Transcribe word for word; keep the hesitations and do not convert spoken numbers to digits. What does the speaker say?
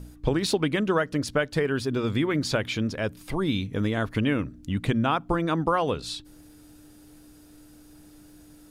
Police will begin directing spectators into the viewing sections at three in the afternoon. You cannot bring umbrellas.